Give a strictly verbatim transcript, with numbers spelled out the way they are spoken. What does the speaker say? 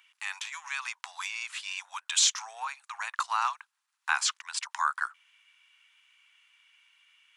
And do you really believe he would destroy the Red Cloud? Asked Mister Parker.